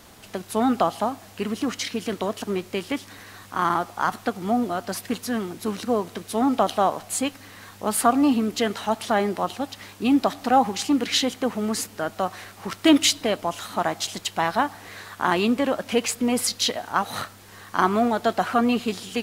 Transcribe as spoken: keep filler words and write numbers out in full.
зуун долоо гэр бүлийн хүчирхийллийн дуудлага мэдээлэл авдаг мөн одоо сэтгэл зүйн зөвлөгөө өгдөг зуун долоо утсыг улс орны хэмжээнд хотлайн болгож энэ дотроо хөгжлийн бэрхшээлтэй хүмүүст одоо хүртээмжтэй болгохоор ажиллаж байгаа. А энэ дэр текст мессеж авах а мөн одоо дохионы хэллэг